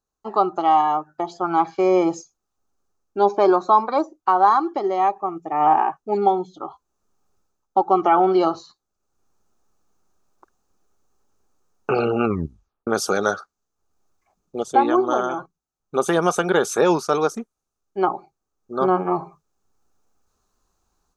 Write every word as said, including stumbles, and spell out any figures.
contra personajes, no sé, los hombres, Adán pelea contra un monstruo o contra un dios. Mm, me suena. No se Está muy llama, bueno. no se llama Sangre de Zeus, algo así, No, ¿no? no, no.